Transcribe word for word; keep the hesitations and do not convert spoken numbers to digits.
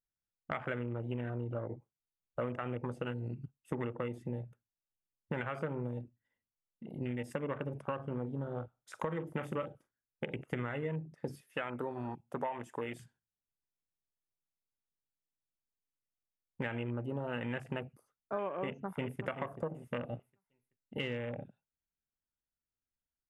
أحلى من المدينة يعني لو لو أنت عندك مثلا شغل كويس هناك. يعني حاسس إن إن السبب الوحيد اللي بتتحرك في المدينة قرية، وفي نفس الوقت اجتماعيا تحس في عندهم طباع مش كويسة. يعني المدينة الناس هناك اه اه في في صح انفتاح صح. أكتر. ف إيه،